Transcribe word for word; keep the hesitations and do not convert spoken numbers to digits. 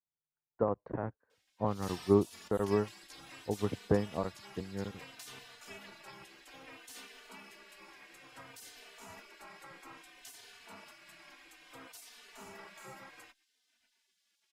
The attacks on our root server overspent our senior